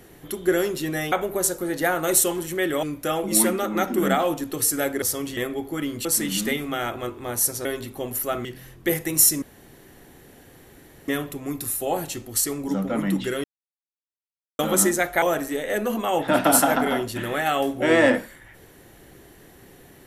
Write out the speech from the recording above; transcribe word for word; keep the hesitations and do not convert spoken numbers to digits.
muito grande, né? Acabam com essa coisa de, ah, nós somos os melhores. Então, isso muito, é na- natural de torcida agressão de Flamengo ou Corinthians. Vocês uhum. têm uma, uma, uma sensação grande como Flamengo, pertencimento muito forte, por ser um grupo Exatamente. muito grande. Então, uhum. vocês acabam... É normal por torcida grande, não é algo... É.